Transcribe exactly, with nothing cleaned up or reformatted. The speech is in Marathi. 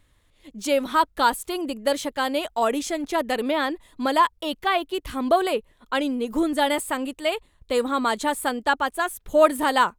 जेव्हा कास्टिंग दिग्दर्शकाने ऑडिशनच्या दरम्यान मला एकाएकी थांबवले आणि निघून जाण्यास सांगितले तेव्हा माझ्या संतापाचा स्फोट झाला.